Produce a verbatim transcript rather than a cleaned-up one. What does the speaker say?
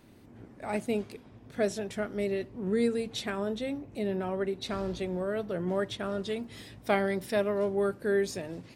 I think President Trump made it really challenging in an already challenging world, or more challenging, firing federal workers and